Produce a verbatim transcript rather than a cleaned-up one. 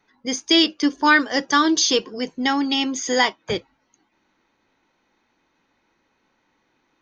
the state to form a township with no name selected.